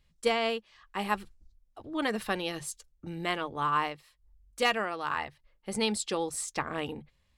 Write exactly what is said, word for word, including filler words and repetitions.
day. I have one of the funniest men alive, dead or alive. His name's Joel Stein.